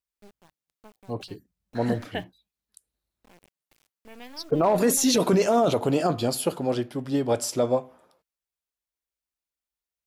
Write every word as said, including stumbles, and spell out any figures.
Ok, moi non plus. Mais Parce maintenant, que non, en déjà, vrai, si, j'en connais un, j'en connais un, bien sûr, comment j'ai pu oublier Bratislava.